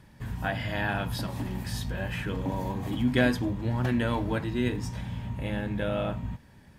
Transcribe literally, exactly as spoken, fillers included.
I have something special that you guys will want to know what it is, and uh,